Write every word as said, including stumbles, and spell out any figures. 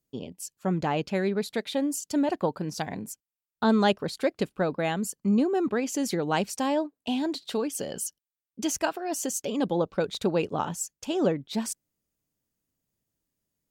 needs, from dietary restrictions to medical concerns. Unlike restrictive programs, Noom embraces your lifestyle and choices. Discover a sustainable approach to weight loss, tailored just